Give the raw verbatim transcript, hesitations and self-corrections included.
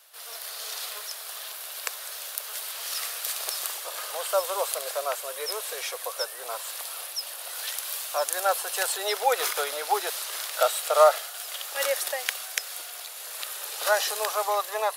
Ну, со взрослыми-то нас наберется еще пока двенадцать. А двенадцать, если не будет, то и не будет костра. Олег, встань. Раньше нужно было двенадцать.